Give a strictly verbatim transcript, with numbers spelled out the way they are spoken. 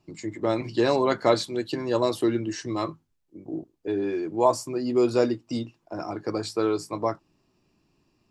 Çünkü ben genel olarak karşımdakinin yalan söylediğini düşünmem. Bu, e, bu aslında iyi bir özellik değil. Yani arkadaşlar arasında bak